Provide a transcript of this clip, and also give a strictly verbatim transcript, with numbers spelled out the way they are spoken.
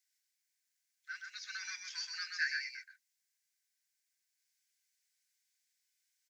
नाम सुना होगा, वो सौ नाम से आई है।